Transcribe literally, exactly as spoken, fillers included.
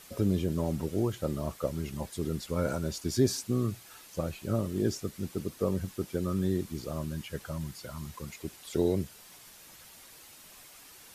hatte mich enorm beruhigt. Danach kam ich noch zu den zwei Anästhesisten. Sag ich, ja, wie ist das mit der Betäubung? Ich habe das ja noch nie. Die sagen, Mensch, hier kam uns ja eine Konstruktion.